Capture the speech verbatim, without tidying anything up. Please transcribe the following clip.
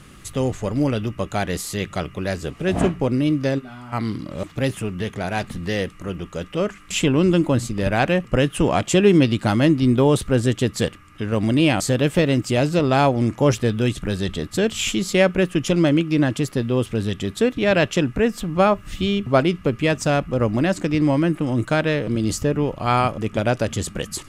Este o formulă după care se calculează prețul, pornind de la prețul declarat de producător și luând în considerare prețul acelui medicament din douăsprezece țări. România se referențiază la un coș de doisprezece țări și se ia prețul cel mai mic din aceste douăsprezece țări, iar acel preț va fi valid pe piața românească din momentul în care Ministerul a declarat acest preț.